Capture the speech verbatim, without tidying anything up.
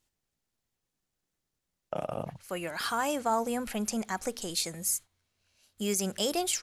Uh, for your high-volume printing applications, using eight inch